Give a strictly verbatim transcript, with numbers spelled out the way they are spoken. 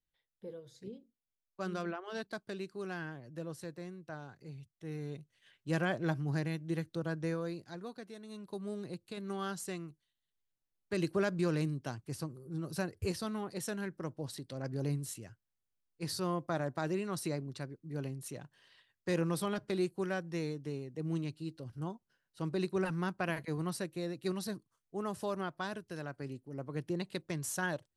pero sí. Cuando Y hablamos de estas películas de los setenta, este, y ahora las mujeres directoras de hoy, algo que tienen en común es que no hacen películas violentas, que son, no, o sea, eso no, ese no es el propósito, la violencia. Eso para El Padrino sí hay mucha vi- violencia, pero no son las películas de, de, de muñequitos, ¿no? Son películas más para que uno se quede, que uno se, uno forma parte de la película, porque tienes que pensar